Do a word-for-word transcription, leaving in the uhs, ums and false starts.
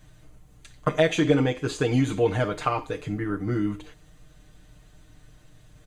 I'm actually going to make this thing usable and have a top that can be removed.